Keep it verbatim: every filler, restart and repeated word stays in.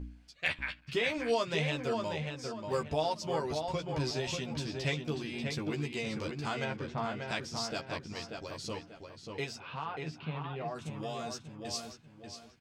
Game one, they had their moments, where Baltimore was put in position to take the lead, to win the game, but time after time, Texas stepped up and made the play. So as hot as Camden Yards was, as